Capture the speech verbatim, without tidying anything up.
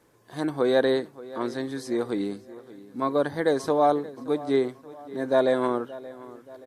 hen hoyare onsen shusiye hoye magor hede sowal gojje ne dale mor